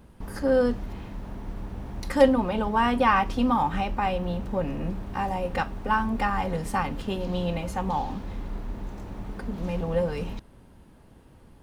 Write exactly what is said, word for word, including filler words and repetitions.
คือคือหนูไม่รู้ว่ายาที่หมอให้ไปมีผลอะไรกับร่างกายหรือสารเคมีในสมองคือไม่รู้เลย